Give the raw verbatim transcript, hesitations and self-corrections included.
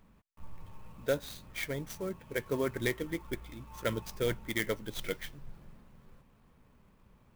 Thus, Schweinfurt recovered relatively quickly from its third period of destruction.